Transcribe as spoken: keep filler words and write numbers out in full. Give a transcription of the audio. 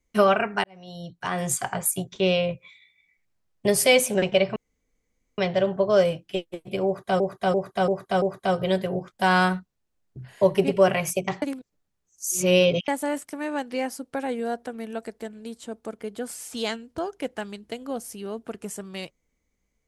mejor para mi panza. Así que no sé si me querés comentar un poco de qué te gusta, gusta, gusta, gusta, gusta o qué no te gusta, o qué tipo de recetas hacer. Ya sabes que me vendría súper ayuda también lo que te han dicho, porque yo siento que también tengo SIBO porque se me